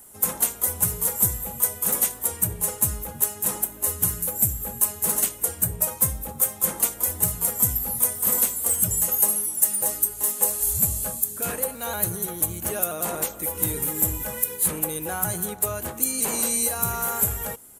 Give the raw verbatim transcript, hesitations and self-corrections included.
करे नाही इज्जत केहू सुने नाही बतिया